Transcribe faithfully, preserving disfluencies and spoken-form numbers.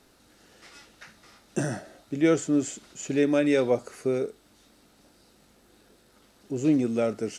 Biliyorsunuz Süleymaniye Vakfı uzun yıllardır